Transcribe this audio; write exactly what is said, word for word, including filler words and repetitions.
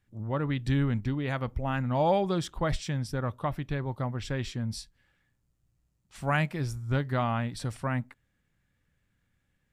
what do we do, and do we have a plan, and all those questions that are coffee table conversations. Frank is the guy. So Frank,